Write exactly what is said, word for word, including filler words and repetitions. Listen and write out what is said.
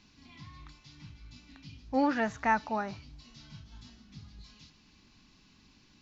ужас какой